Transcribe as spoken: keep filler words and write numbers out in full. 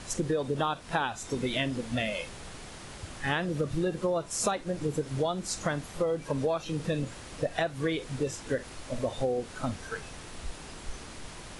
The bill did not pass till the end of May, and the political excitement was at once transferred from Washington to every district of the whole country.